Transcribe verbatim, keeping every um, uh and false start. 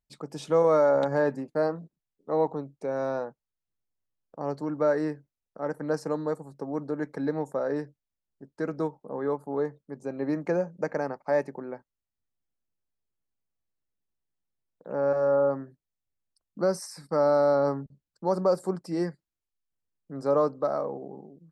مش كنتش اللي هو هادي، فاهم؟ هو كنت آه، على طول بقى ايه، عارف الناس اللي هم يقفوا في الطابور دول يتكلموا فايه، يتردوا او يقفوا ايه متذنبين كده، ده كان انا في حياتي كلها. آم، بس ف وقت بقى طفولتي ايه، انذارات بقى